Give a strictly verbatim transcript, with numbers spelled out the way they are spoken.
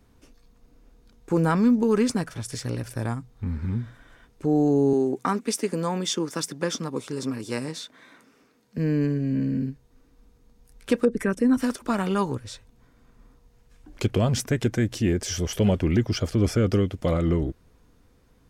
που να μην μπορείς να εκφραστείς ελεύθερα, mm-hmm. που αν πεις τη γνώμη σου θα στην πέσουν από χίλιες μεριές, μ, και που επικρατεί ένα θέατρο παραλόγου, ρε. Και το αν στέκεται εκεί, έτσι, στο στόμα του λύκου, σε αυτό το θέατρο του παραλόγου.